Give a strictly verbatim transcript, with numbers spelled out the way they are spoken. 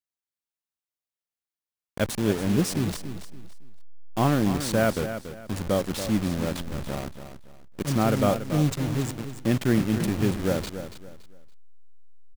Absolutely. And this is honoring the Sabbath is about receiving rest from God. It's not about entering into his rest.